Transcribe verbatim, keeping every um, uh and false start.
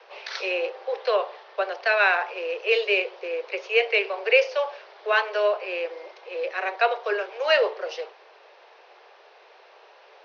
Eh, justo cuando estaba eh, él de, de presidente del Congreso, cuando eh, eh, arrancamos con los nuevos proyectos.